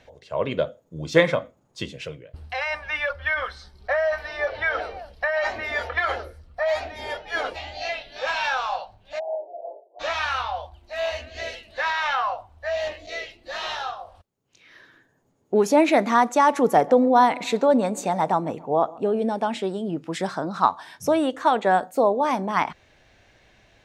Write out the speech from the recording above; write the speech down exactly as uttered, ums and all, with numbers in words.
某条例的武先生进行声援。武先生他家住在东湾，十多年前来到美国。由于呢当时英语不是很好，所以靠着做外卖